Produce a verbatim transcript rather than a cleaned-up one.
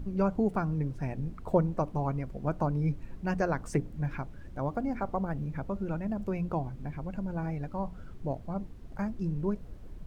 ยอดผู้ฟัง หนึ่งแสน คนต่อตอนเนี่ยผมว่าตอนนี้น่าจะหลักสิบนะครับแต่ว่าก็เนี่ยครับประมาณนี้ครับก็คือเราแนะนำตัวเองก่อนนะครับว่าทำอะไรแล้วก็บอกว่าอ้างอิงด้วย